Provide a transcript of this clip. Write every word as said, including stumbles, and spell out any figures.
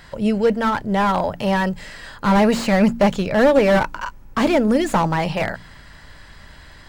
You would not know. And um, I was sharing with Becky earlier, I didn't lose all my hair.